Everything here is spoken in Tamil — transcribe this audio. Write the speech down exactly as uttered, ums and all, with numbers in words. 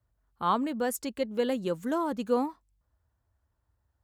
ஆம்னி பஸ் டிக்கெட் விலை எவ்ளோ அதிகம்?